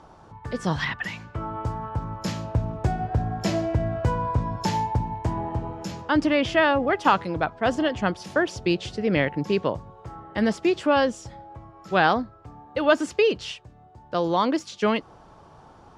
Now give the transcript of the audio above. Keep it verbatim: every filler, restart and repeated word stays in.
It's all happening. On today's show, we're talking about President Trump's first speech to the American people. And the speech was, well, it was a speech. The longest joint